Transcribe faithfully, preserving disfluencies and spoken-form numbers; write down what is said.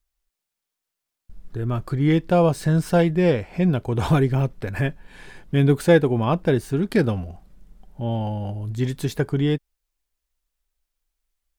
で、まあ、クリエイターは繊細で変なこだわりがあってね、めんどくさいとこもあったりするけども、自立したクリエイター